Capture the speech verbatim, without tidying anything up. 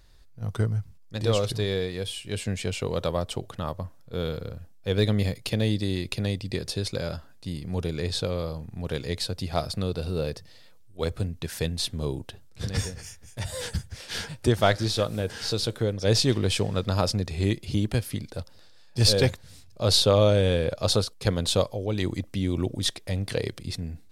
at køre med. Men det er også det, jeg, jeg synes, jeg så, at der var to knapper. Øh, jeg ved ikke, om I kender I, det, kender I de der Tesla'er, de Model S og Model X'er, de har sådan noget, der hedder et Weapon Defense Mode. Kender I det? Det er faktisk sådan, at så, så kører den recirkulation, at den har sådan et he- HEPA-filter. Det er øh, og, så, øh, og så kan man så overleve et biologisk angreb i sådan